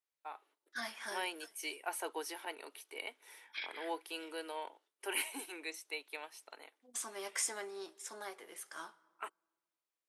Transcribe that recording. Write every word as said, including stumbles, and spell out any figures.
はいはい、毎日朝ごじはんに起きてあのウォーキングのトレーニングしていきましたね。その屋久島に備えてですか？あ